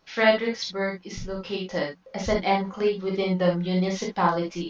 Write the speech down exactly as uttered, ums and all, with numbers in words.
Fredericksburg is located as an enclave within the municipality